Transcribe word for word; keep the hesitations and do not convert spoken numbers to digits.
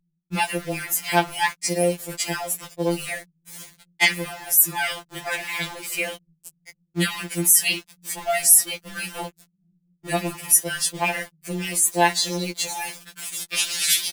Motherboards how we act today foretells the whole year. Everyone will smile, no matter how we feel. No one can sweep, for I sweep my hope. No one can splash water, for I splash only joy.